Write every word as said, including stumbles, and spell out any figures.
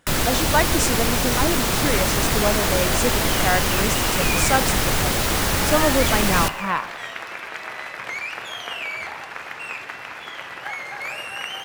I should like to see them because I am curious as to whether they exhibit the characteristics of the subsequent ones, some of which I now have.